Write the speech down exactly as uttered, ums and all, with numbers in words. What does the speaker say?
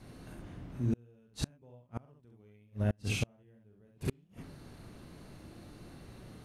the ten ball out of the way, and that's a shot here in the red three.